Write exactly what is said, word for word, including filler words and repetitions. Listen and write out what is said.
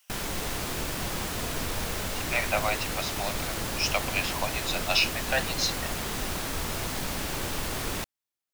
Теперь давайте посмотрим, что происходит за нашими границами.